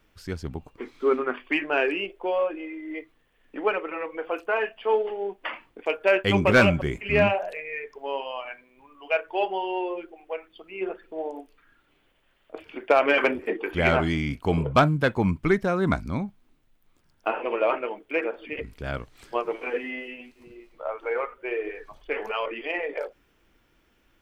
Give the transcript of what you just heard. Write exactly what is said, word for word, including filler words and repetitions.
Sí, hace poco. Estuve en una firma de discos y, y bueno, pero me faltaba el show, me faltaba el show en para grande. La familia, ¿Mm? eh, como en un lugar cómodo, con buen sonido, así como... Estaba medio pendiente. Claro, y con banda completa además, ¿no? Ah, no, con la banda completa, sí. Claro. Vamos a tocar ahí alrededor de, no sé, una hora y media.